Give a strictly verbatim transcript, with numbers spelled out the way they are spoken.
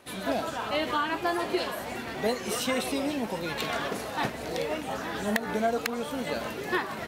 Güzel. Evet, baharatlarını atıyoruz. Ben şey isteyebilir miyim kokoreç için? Normalde dönerde koyuyorsunuz ya. Ha.